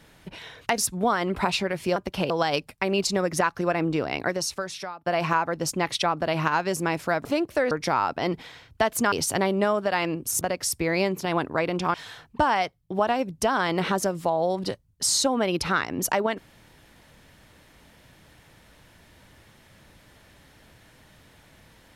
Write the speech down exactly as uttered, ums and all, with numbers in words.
I just, one, pressure to feel at the case, like I need to know exactly what I'm doing, or this first job that I have, or this next job that I have is my forever. I think there's a job, and that's nice. And I know that I'm that experience, and I went right into, but what I've done has evolved so many times. I went.